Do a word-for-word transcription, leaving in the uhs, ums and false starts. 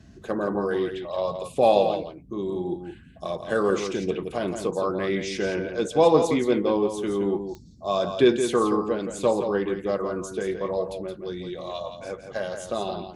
commemorate uh, the fallen who uh, perished in the defense of our nation, as well as even those who uh, did serve and celebrated Veterans Day, but ultimately uh, have passed on.